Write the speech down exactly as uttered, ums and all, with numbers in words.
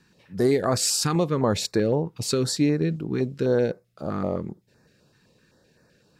they are, some of them are still associated with the um,